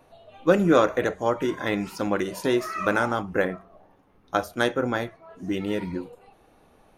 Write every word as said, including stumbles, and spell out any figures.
When you are at a party and somebody says banana bread, a sniper might be near you.